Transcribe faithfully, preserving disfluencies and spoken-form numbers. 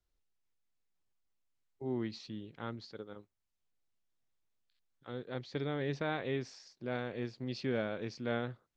Uy, sí, Ámsterdam. Á- Ámsterdam, esa es la, es mi ciudad, es la